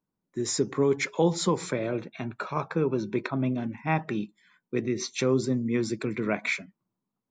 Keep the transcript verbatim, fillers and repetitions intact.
This approach also failed and Cocker was becoming unhappy with his chosen musical direction.